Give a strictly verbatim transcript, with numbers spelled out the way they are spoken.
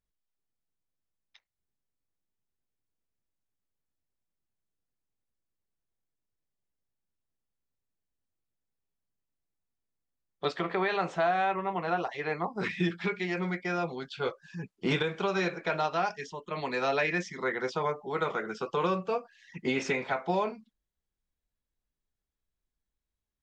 Pues creo que voy a lanzar una moneda al aire, ¿no? Yo creo que ya no me queda mucho. Y dentro de Canadá es otra moneda al aire si regreso a Vancouver o regreso a Toronto. Y si en Japón,